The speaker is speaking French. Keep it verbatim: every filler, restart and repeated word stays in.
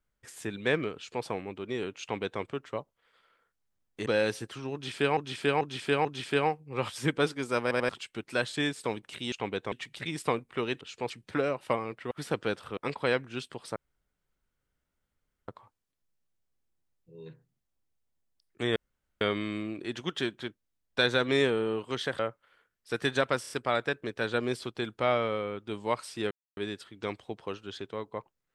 c'est le même, je pense à un moment donné, euh, tu t'embêtes un peu, tu vois. Et bah, c'est toujours différent, différent, différent, différent. Genre, je sais pas ce que ça va être. Tu peux te lâcher si t'as envie de crier, je t'embête un peu. Tu cries si t'as envie de pleurer, je pense que tu pleures. Enfin, tu vois. Du coup, ça peut être incroyable juste pour ça, quoi. Ouais. Et, euh, et du coup, tu tu- t'as jamais euh, recherché. euh, Ça t'est déjà passé par la tête, mais t'as jamais sauté le pas euh, de voir s'il y avait des trucs d'impro proches de chez toi, quoi.